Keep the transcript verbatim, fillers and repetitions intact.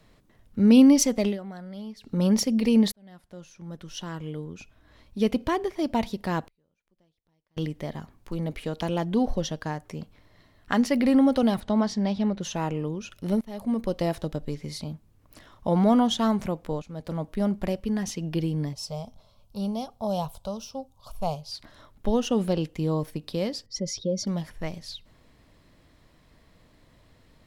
Μην είσαι τελειομανής, μην συγκρίνεις τον εαυτό σου με τους άλλους, γιατί πάντα θα υπάρχει κάποιος που τα έχει πάει καλύτερα, που είναι πιο ταλαντούχος σε κάτι. Αν συγκρίνουμε τον εαυτό μας συνέχεια με τους άλλους, δεν θα έχουμε ποτέ αυτοπεποίθηση. Ο μόνος άνθρωπος με τον οποίο πρέπει να συγκρίνεσαι είναι ο εαυτός σου χθες. Πόσο βελτιώθηκες σε σχέση με χθες.